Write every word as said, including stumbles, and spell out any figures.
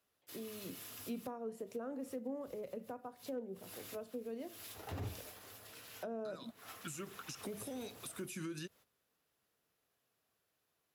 il, il parle cette langue, c'est bon, et elle t'appartient d'une façon. Tu vois ce que je veux dire ? euh... Alors, je, je comprends ce que tu veux dire.